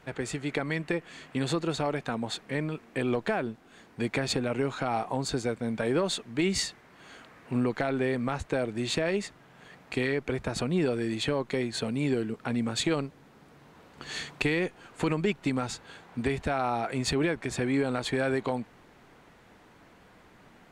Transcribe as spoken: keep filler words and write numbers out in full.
específicamente, y nosotros ahora estamos en el local de calle La Rioja once setenta y dos bis, un local de Master D Js que presta sonido de D J, sonido, animación, que fueron víctimas de esta inseguridad que se vive en la ciudad de Concón.